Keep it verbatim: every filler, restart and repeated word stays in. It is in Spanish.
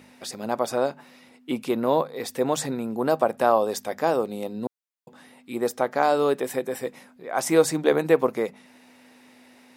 la semana pasada y que no estemos en ningún apartado destacado, ni en nuevo y destacado, etcétera, etcétera. Ha sido simplemente porque